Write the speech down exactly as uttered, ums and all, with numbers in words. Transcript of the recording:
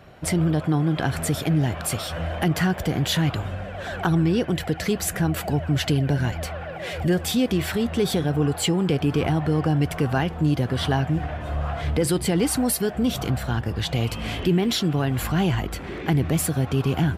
neunzehnhundertneunundachtzig in Leipzig. Ein Tag der Entscheidung. Armee- und Betriebskampfgruppen stehen bereit. Wird hier die friedliche Revolution der D D R-Bürger mit Gewalt niedergeschlagen? Der Sozialismus wird nicht in Frage gestellt. Die Menschen wollen Freiheit, eine bessere D D R.